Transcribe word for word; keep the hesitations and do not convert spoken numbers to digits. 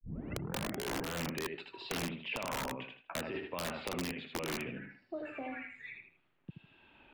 Around it seemed charred, as if by a sudden explosion. What's this?